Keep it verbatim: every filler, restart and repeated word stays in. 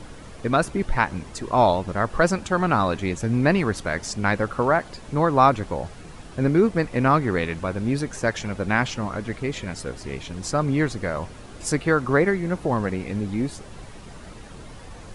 It must be patent to all that our present terminology is in many respects neither correct nor logical, and the movement inaugurated by the music section of the National Education Association some years ago to secure greater uniformity in the use